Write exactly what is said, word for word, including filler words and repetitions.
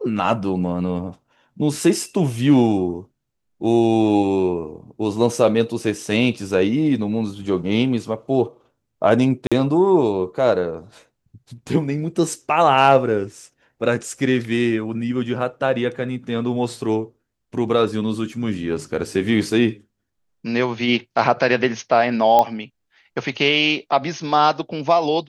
Nada, mano. Não sei se tu viu o- os lançamentos recentes aí no mundo dos videogames, mas, pô, a Nintendo, cara, não tenho nem muitas palavras pra descrever o nível de rataria que a Nintendo mostrou pro Brasil nos últimos dias, cara. Você viu isso aí? Eu vi, a rataria deles está enorme. Eu fiquei abismado com o valor